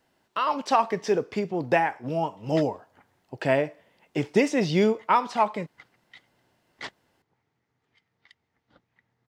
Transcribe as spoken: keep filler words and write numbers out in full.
I'm talking to the people that want more, okay? If this is you, I'm talking